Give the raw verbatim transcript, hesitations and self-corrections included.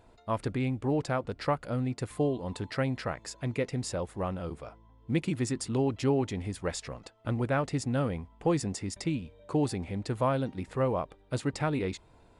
after being brought out the truck only to fall onto train tracks and get himself run over. Mickey visits Lord George in his restaurant, and without his knowing, poisons his tea, causing him to violently throw up, as retaliation.